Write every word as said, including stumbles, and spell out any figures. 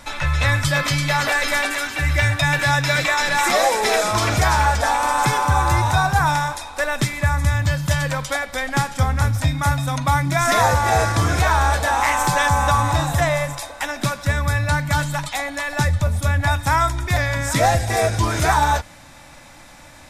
En Sevilla reggae music en la radio y ahora siete pulgadas. Nicolás, te la tiran en estéreo, Pepe, Nacho, Nancy, Manson, Banga. siete pulgadas. Este es donde estés, en el coche o en la casa, en el iPod suena también. siete pulgadas.